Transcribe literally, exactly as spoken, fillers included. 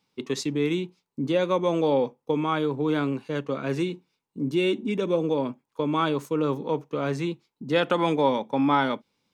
ito Siberi, jeegoɓo ngo ko maayo Huyang heto Asie, jeeɗiɗiɓo ngo ko maayo Fleuve Ob to Asie, jeetoɓo ngo ko maayo